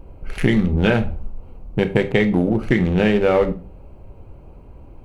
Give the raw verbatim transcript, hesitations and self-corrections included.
Sygne. Vi fikk ei god sygne i dag.